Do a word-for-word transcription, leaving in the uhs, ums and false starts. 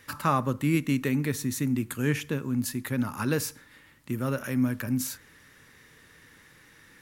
Aber die, die denken, sie sind die Größte und sie können alles, die werden einmal ganz